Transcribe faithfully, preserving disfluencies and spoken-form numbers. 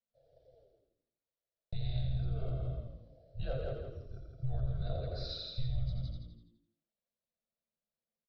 And, uh, yeah, yeah, north of Alex, he wants